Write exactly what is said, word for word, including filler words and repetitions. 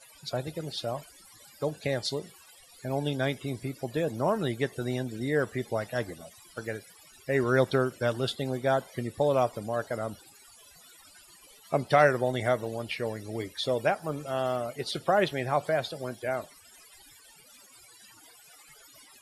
So I think in the South, don't cancel it. And only nineteen people did. Normally you get to the end of the year, people are like, I give up, forget it. Hey, realtor, that listing we got, can you pull it off the market? I'm I'm tired of only having one showing a week. So that one, uh, it surprised me how fast it went down.